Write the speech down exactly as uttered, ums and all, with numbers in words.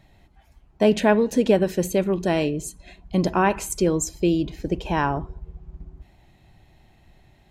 They travel together for several days, and Ike steals feed for the cow.